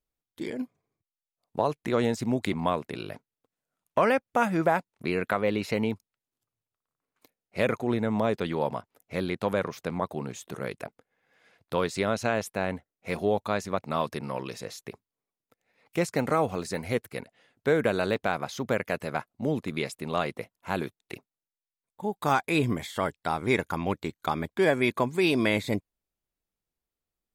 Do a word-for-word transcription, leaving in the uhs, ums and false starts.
työn. Valtti ojensi mukin Maltille. Olepa hyvä, virkaveliseni. Herkullinen maitojuoma helli toverusten makunystyröitä. Toisiaan säästäen he huokaisivat nautinnollisesti. Kesken rauhallisen hetken pöydällä lepäävä superkätevä multiviestin laite hälytti. Kuka ihme soittaa virkamutikkaamme työviikon viimeisen